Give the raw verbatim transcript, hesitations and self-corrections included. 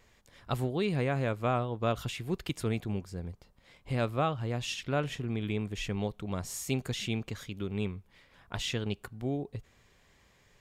עבורי היה העבר בעל חשיבות קיצונית ומוגזמת. העבר היה שלל של מילים ושמות ומעשים קשים כחידונים, אשר נקבו את...